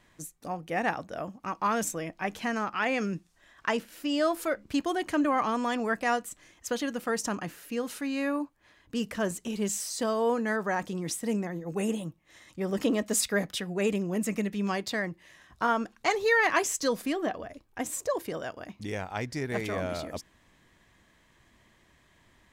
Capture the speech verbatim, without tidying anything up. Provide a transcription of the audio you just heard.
I'll get out though. Honestly, I cannot, I am, I feel for people that come to our online workouts, especially for the first time, I feel for you because it is so nerve wracking. You're sitting there, you're waiting, you're looking at the script, you're waiting. When's it going to be my turn? Um, and here I, I still feel that way. I still feel that way. Yeah, I did a, uh, a